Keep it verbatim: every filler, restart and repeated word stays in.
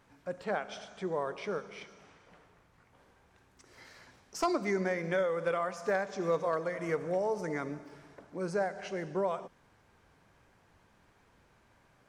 attached to our church. Some of you may know that our statue of Our Lady of Walsingham was actually brought